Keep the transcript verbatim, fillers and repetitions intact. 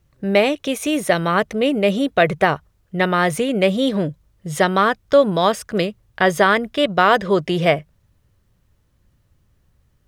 मैं किसी ज़मात में नहीं पढ़ता, नमाज़ी नहीं हूँ, ज़मात तो मॉस्क में, अज़ान के बाद होती है।